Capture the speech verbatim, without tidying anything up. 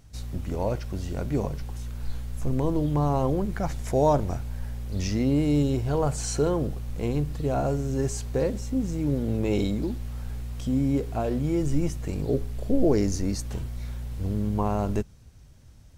bióticos e abióticos, formando uma única forma de relação entre as espécies e um meio que ali existem ou coexistem numa